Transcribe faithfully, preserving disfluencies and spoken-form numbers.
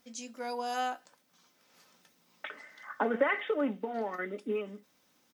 did you grow up? I was actually born in